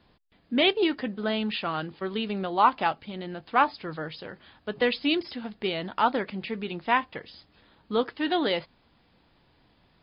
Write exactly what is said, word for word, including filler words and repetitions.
Maybe you could blame Sean for leaving the lockout pin in the thrust reverser, but there seems to have been other contributing factors. Look through the list